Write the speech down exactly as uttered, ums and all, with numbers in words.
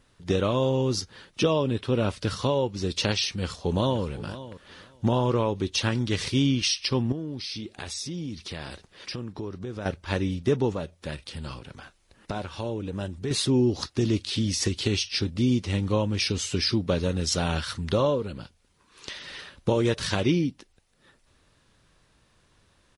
دراز جان تو رفته خواب ز چشم خمار من. ما را به چنگ خیش چو موشی اسیر کرد، چون گربه ور پریده بود در کنار من. بر حال من بسوخت دل کیسه کش چو دید، هنگام شستشو بدن زخمدار من. باید خرید